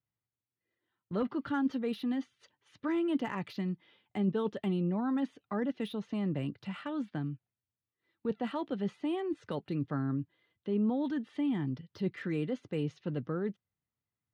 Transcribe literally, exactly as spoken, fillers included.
Local conservationists sprang into action and built an enormous artificial sandbank to house them. With the help of a sand sculpting firm, they molded sand to create a space for the birds